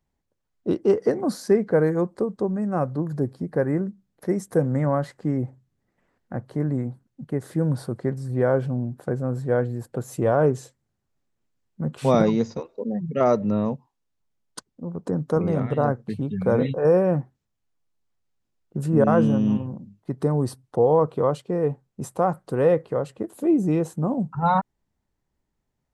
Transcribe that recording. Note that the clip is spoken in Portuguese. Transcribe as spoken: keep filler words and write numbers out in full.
E- e- Eu não sei, cara, eu tô, tô meio na dúvida aqui, cara. Ele fez também, eu acho que aquele, aquele filme, só que eles viajam, fazem umas viagens espaciais. Como é que chama? Uai, esse eu não tô lembrado, não. Eu vou tentar lembrar Viagens aqui, cara. especiais. É, viaja Hum. no, que tem o Spock, eu acho que é Star Trek, eu acho que ele fez esse, não?